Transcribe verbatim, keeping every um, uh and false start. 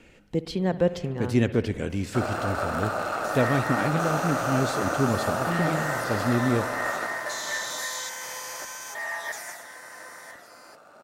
Bettina Böttinger. Bettina Böttinger, die ist wirklich toll. Ne? Da war ich mal eingeladen im Kreis und Thomas war auch da, saß neben mir.